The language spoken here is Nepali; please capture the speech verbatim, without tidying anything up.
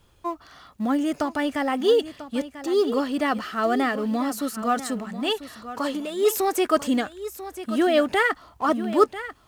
मैले तपाईँका लागि यति गहिरा भावनाहरू महसुस गर्छु भन्ने कहिल्यै सोचेको थिइनँ। यो एउटा अद्भुत